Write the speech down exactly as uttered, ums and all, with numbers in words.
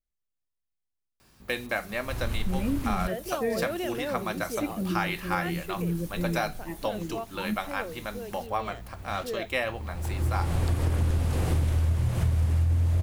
เป็นแบบนี้มันจะมีพวกแชมพูที่ทำมาจากสมุนไพรไทยเนาะมันก็จะตรงจุดเลยบางอันที่มันบอกว่ามันช่วยแก้พวกหนังศีรษะ